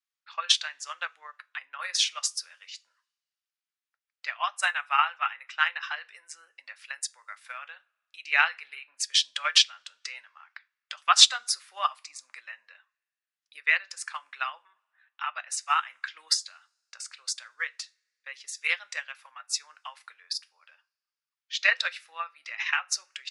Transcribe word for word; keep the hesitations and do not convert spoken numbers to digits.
Holstein-Sonderburg ein neues Schloss zu errichten. Der Ort seiner Wahl war eine kleine Halbinsel in der Flensburger Förde, ideal gelegen zwischen Deutschland und Dänemark. Doch was stand zuvor auf diesem Gelände? Ihr werdet es kaum glauben, aber es war ein Kloster, das Kloster Ritt, welches während der Reformation aufgelöst wurde. Stellt euch vor, wie der Herzog durch